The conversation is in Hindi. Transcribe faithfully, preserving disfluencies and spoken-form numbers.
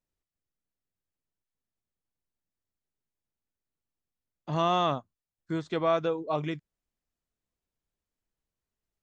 हाँ, फिर उसके बाद अगली